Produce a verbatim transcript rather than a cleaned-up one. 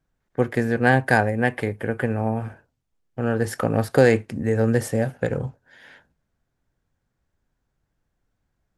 porque es de una cadena que creo que no, bueno, desconozco de, de dónde sea, pero